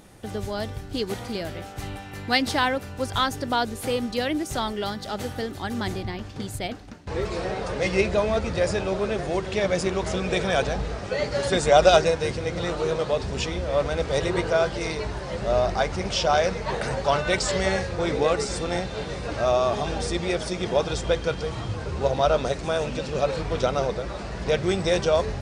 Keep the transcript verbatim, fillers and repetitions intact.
the word, he would clear it. When Shah Rukh was asked about the same during the song launch of the film on Monday night, he said, मैं यही कहूँगा कि जैसे लोगों ने vote किया वैसे ही लोग फिल्म देखने आ जाएं, उससे ज़्यादा आ जाएं देखने के लिए, वही हमें बहुत खुशी है। और मैंने पहले भी कहा कि आई थिंक शायद कॉन्टेक्स्ट में कोई वर्ड्स सुने, uh, हम सी बी एफ सी की बहुत रिस्पेक्ट करते हैं, वो हमारा महकमा है, उनके थ्रू हर फिल्म को जाना होता है। They are doing their job.